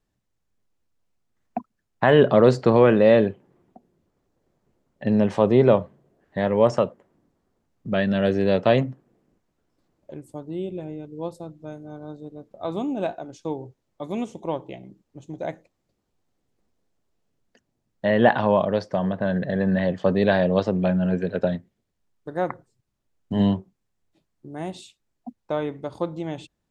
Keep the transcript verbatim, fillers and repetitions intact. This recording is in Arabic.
هل أرسطو هو اللي قال إن الفضيلة هي الوسط بين رذيلتين؟ الفضيلة هي الوسط بين الرذيلتين، أظن لأ مش هو. أظن سقراط، يعني مش متأكد. آه لا، هو أرسطو عامة اللي قال إن هي الفضيلة هي الوسط بين الرذيلتين. بجد؟ مم. ماشي. طيب خد دي، ماشي.